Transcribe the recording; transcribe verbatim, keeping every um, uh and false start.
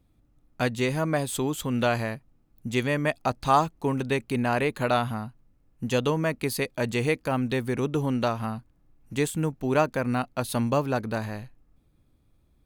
ਅਜਿਹਾ ਮਹਿਸੂਸ ਹੁੰਦਾ ਹੈ ਜਿਵੇਂ ਮੈਂ ਅਥਾਹ ਕੁੰਡ ਦੇ ਕਿਨਾਰੇ ਖੜ੍ਹਾ ਹਾਂ ਜਦੋਂ ਮੈਂ ਕਿਸੇ ਅਜਿਹੇ ਕੰਮ ਦੇ ਵਿਰੁੱਧ ਹੁੰਦਾ ਹਾਂ ਜਿਸ ਨੂੰ ਪੂਰਾ ਕਰਨਾ ਅਸੰਭਵ ਲੱਗਦਾ ਹੈ।